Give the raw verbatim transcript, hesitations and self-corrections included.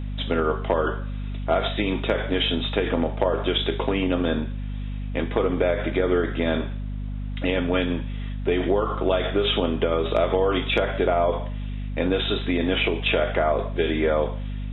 transmitter apart. I've seen technicians take them apart just to clean them and, and put them back together again. And when they work like this one does, I've already checked it out, and this is the initial checkout video.